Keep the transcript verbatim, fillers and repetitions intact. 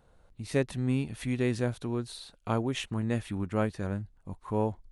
He said to me a few days afterwards, "I wish my nephew would write, Ellen, or call.